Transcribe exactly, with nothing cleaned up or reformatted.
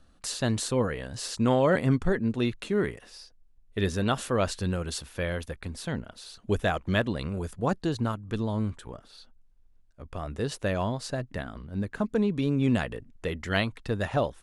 censorious, nor impertinently curious. It is enough for us to notice affairs that concern us, without meddling with what does not belong to us. Upon this they all sat down, and the company being united, they drank to the health